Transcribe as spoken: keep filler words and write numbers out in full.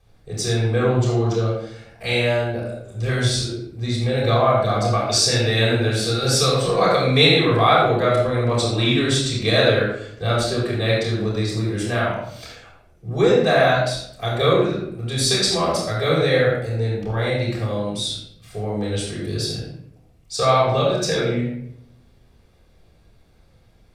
It's in Middle Georgia, and there's these men of God God's about to send in, and there's, there's sort of like a mini revival where God's bringing a bunch of leaders together, and I'm still connected with these leaders now. With that, I go to do six months, I go there, and then Brandy comes for a ministry visit. So I would love to tell you